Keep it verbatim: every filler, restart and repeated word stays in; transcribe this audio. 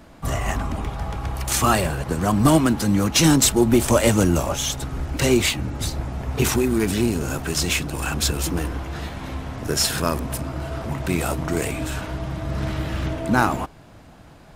The animal. Fire at the wrong moment and your chance will be forever lost. Patience. If we reveal her position to Hamsel's men, this fountain will be our grave. Now,